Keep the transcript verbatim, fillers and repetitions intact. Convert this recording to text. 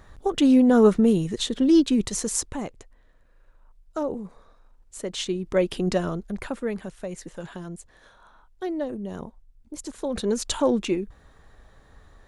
What do you know of me that should lead you to suspect—" "Oh," said she, breaking down and covering her face with her hands, "I know now. Mister Thornton has told you."